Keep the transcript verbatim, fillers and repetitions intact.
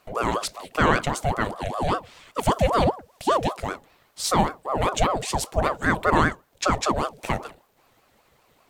Explică această teorie, efectiv împiedică să mergem și spunem ceea ce noi credem.